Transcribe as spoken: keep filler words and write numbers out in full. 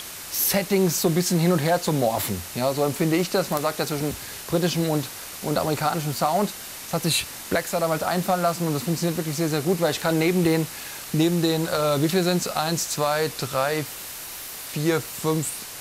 Settings so ein bisschen hin und her zu morphen. Ja, so empfinde ich das. Man sagt ja zwischen britischem und, und amerikanischem Sound. Das hat sich Blackstar damals einfallen lassen und das funktioniert wirklich sehr, sehr gut, weil ich kann neben den, neben den äh, wie viel sind es? Eins, zwei, drei, vier, fünf,